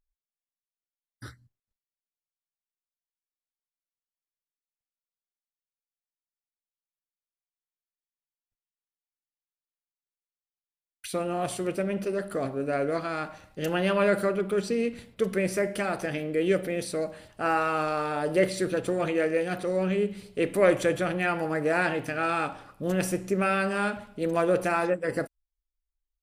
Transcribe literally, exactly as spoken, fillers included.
Sono assolutamente d'accordo, dai, allora rimaniamo d'accordo così, tu pensi al catering, io penso agli ex giocatori e allenatori e poi ci aggiorniamo magari tra una settimana in modo tale da capire